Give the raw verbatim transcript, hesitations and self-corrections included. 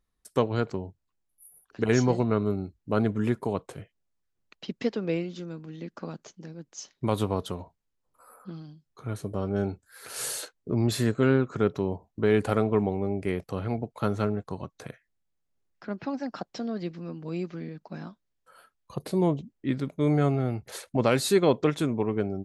다고 해도 매일 그치. 먹으면은 많이 물릴 것 같아. 뷔페도 매일 주면 물릴 것 같은데, 그치? 맞아, 맞아. 음. 그래서 나는 음식을 그래도 매일 다른 걸 먹는 게 더 행복한 삶일 것 같아. 그럼 평생 같은 옷 입으면 뭐 입을 거야? 같은 옷 입으면은 뭐 날씨가 어떨지는 모르겠는데